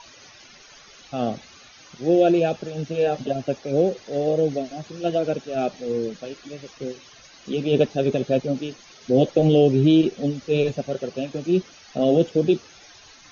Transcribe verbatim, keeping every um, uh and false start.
हाँ, वो वाली आप ट्रेन से आप जा सकते हो, और वहाँ शिमला जा करके आप फ्लाइट ले सकते हो। ये भी एक अच्छा विकल्प है, क्योंकि बहुत कम लोग ही उनसे सफ़र करते हैं, क्योंकि अ, वो छोटी